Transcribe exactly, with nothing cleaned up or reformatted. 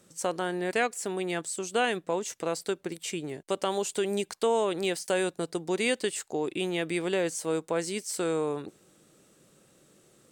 Эмоциональные реакции мы не обсуждаем по очень простой причине. Потому что никто не встает на табуреточку и не объявляет свою позицию